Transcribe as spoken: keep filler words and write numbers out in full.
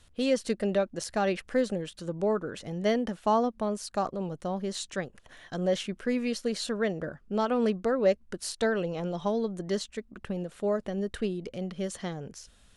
He is to conduct the Scottish prisoners to the borders, and then to fall upon Scotland with all his strength, unless you previously surrender, not only Berwick, but Stirling and the whole of the district between the Forth and the Tweed, into his hands.